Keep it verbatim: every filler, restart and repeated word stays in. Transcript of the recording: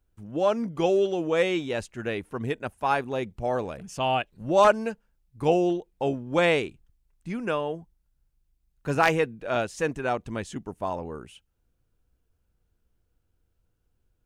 One goal away yesterday from hitting a five-leg parlay. I saw it. One goal away. Do you know? Because I had uh, sent it out to my super followers.